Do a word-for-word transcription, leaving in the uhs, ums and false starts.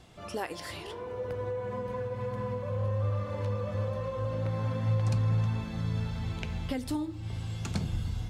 تلاقي الخير. كلثوم